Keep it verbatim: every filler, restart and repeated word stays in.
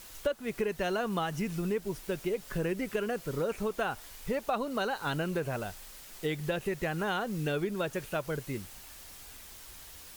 पुस्तक विक्रेत्याला माझी जुनी पुस्तके खरेदी करण्यात रस होता हे पाहून मला आनंद झाला. एकदाचे त्यांना नवीन वाचक सापडतील.